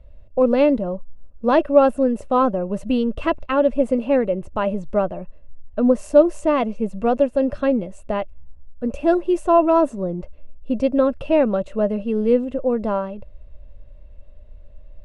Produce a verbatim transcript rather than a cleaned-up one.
Orlando, like Rosalind's father, was being kept out of his inheritance by his brother, and was so sad at his brother's unkindness that, until he saw Rosalind, he did not care much whether he lived or died.